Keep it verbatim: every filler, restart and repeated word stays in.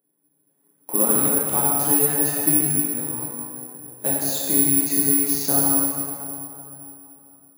Gloria Patri et Filio et Spiritui Sancti.